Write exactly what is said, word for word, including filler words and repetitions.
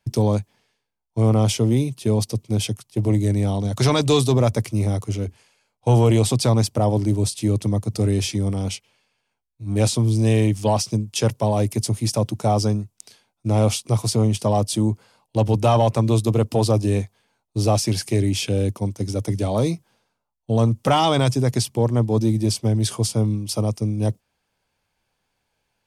kapitole o Jonášovi, tie ostatné však tie boli geniálne. Akože ona je dosť dobrá tá kniha, akože hovorí o sociálnej spravodlivosti, o tom, ako to rieši Jonáš. Ja som z nej vlastne čerpal, aj keď som chystal tú kázeň na, na Joseho inštaláciu, lebo dával tam dosť dobré pozadie z Asýrskej ríše, kontext a tak ďalej. Len práve na tie také sporné body, kde sme my s Josem sa na ten nejak